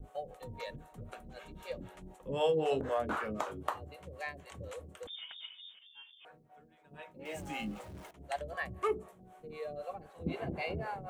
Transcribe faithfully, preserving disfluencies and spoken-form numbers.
Ồ, điều khiển là tín hiệu. Oh my god. À, tín hiệu ga, tín hiệu. Easy. Ra được cái này. Thì uh, các bạn chú ý là cái uh,